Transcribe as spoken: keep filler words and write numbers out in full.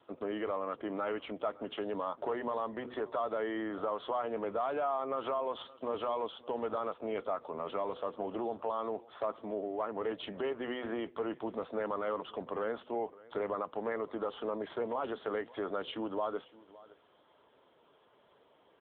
igrala na tim najvećim takmičenjima, koja je imala ambicije tada i za osvajanje medalja, a nažalost, nažalost tome danas nije tako. Nažalost, sad smo u drugom planu, sad smo u, ajmo reći, B diviziji, prvi put nas nema na europskom prvenstvu. Treba napomenuti da su nam i sve mlađe selekcije, znači U dvadeset